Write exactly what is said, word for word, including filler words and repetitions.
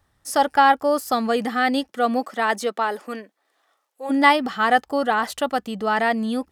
सरकारको संवैधानिक प्रमुख राज्यपाल हुन्। उनलाई भारतको राष्ट्रपतिद्वारा नियुक्त